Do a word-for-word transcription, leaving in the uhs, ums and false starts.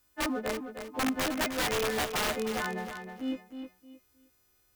മുതൽ കുമ്പളൂർ വരെയുള്ള പാതയിലാണ്